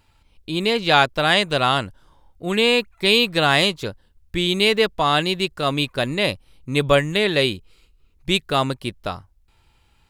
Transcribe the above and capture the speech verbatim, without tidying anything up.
इ'नें यात्राएं दरान उ'नें केईं ग्राएं च पीने दे पानी दी कमी कन्नै निब्बड़ने लेई बी कम्म कीता।